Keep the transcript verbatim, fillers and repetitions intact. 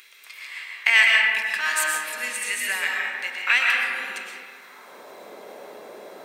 And because of this desire that I can read,